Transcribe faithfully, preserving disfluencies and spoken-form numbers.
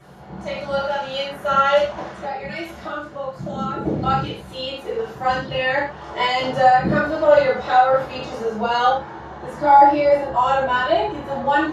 Take a look on the inside. It's got your nice comfortable cloth bucket seats in the front there, and uh, comes with all your power features as well. This car here is an automatic. It's a one